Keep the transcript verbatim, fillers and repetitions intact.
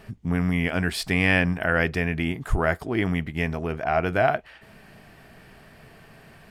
when we understand our identity correctly and we begin to live out of that,